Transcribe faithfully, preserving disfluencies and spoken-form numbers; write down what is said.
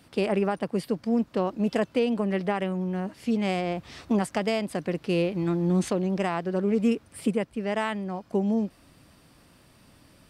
che arrivata a questo punto mi trattengo nel dare un fine, una scadenza, perché non, non sono in grado. Da lunedì si riattiveranno comunque